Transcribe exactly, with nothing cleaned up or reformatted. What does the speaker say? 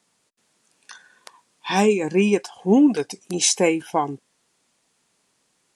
Hy ried hûndert yn stee fan.